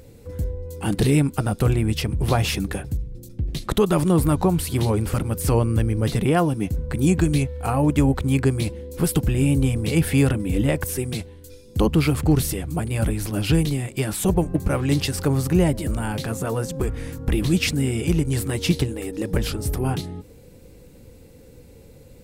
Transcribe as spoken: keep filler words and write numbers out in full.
Андреем Анатольевичем Ващенко. Кто давно знаком с его информационными материалами, книгами, аудиокнигами, выступлениями, эфирами, лекциями, тот уже в курсе манеры изложения и особом управленческом взгляде на, казалось бы, привычные или незначительные для большинства